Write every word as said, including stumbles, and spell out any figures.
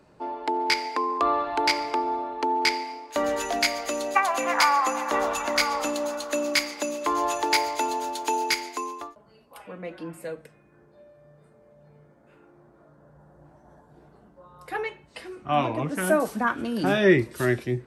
We're making soap. Come in, come oh, look at okay. the soap, not me. Hey, Cranky.